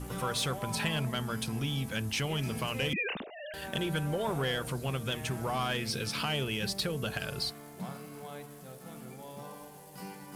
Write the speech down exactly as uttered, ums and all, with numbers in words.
for a Serpent's Hand member to leave and join the Foundation, and even more rare for one of them to rise as highly as Tilda has.